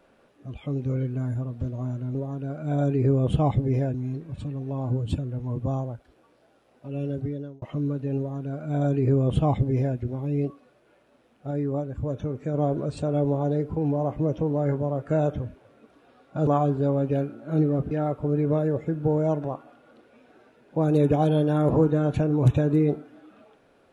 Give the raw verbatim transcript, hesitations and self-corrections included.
الحمد لله رب العالمين وعلى آله وصحبه أجمعين، وصلى الله وسلم وبارك على نبينا محمد وعلى آله وصحبه أجمعين. أيها الإخوة الكرام، السلام عليكم ورحمة الله وبركاته. الله عز وجل أن يوفقكم لما يحب ويرضى، وأن يجعلنا هداة مهتدين،